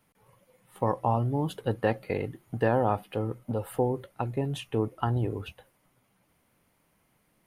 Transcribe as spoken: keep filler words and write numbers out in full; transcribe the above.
For almost a decade thereafter the fort again stood unused.